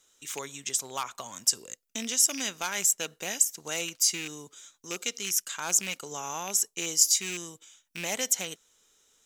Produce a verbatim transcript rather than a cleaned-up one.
before you just lock on to it. And just some advice, the best way to look at these cosmic laws is to meditate.